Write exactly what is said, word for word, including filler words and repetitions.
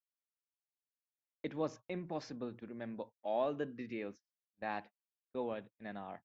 It was impossible to remember all the details that covered in an hour.